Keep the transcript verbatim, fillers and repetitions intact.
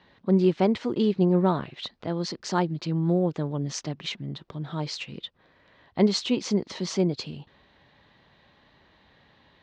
When the eventful evening arrived, there was excitement in more than one establishment upon High Street, and the streets in its vicinity.